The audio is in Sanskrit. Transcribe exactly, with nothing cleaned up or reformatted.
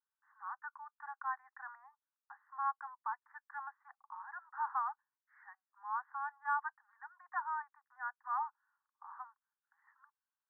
स्नातकोत्तरकार्यक्रमे अस्माकं पाठ्यक्रमस्य आरम्भः षड् मासान् यावत् विलम्बितः इति ज्ञात्वा अहं विस्मितः